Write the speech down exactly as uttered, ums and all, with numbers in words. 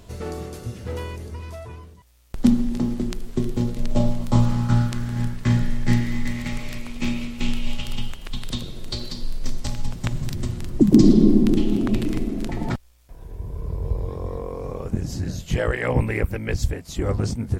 Jerry Only of the Misfits. You're listening to